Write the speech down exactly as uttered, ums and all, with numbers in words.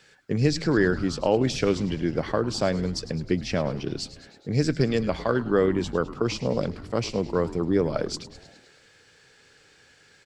In his career, he's always chosen to do the hard assignments and big challenges. In his opinion, the hard road is where personal and professional growth are realized.